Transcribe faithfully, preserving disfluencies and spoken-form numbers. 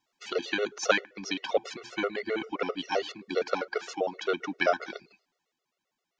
Fläche zeigten sie tropfenförmige oder wie Eichenblätter geformte Tuberkeln.